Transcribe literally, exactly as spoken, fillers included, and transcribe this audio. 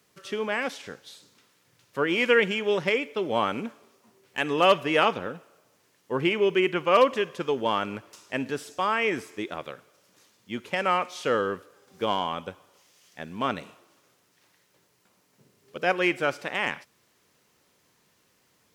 two masters. For either he will hate the one and love the other, or he will be devoted to the one and despise the other. You cannot serve God and money. But that leads us to ask,